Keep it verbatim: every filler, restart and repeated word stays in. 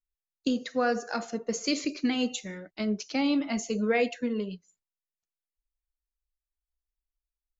It was of a pacific nature, and came as a great relief.